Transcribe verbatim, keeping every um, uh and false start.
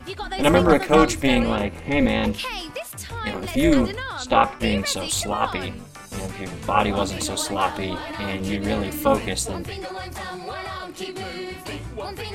And I remember a coach being like, hey man, you know, if you stopped being so sloppy, you know, if your body wasn't so sloppy, and you really focused, then